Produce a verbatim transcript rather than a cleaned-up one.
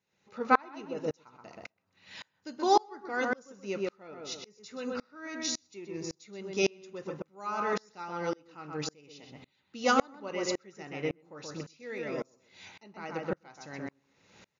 provide you with a topic. The goal, regardless of the approach, is to encourage students to engage with a broader scholarly conversation beyond what is presented in course materials and by the professor and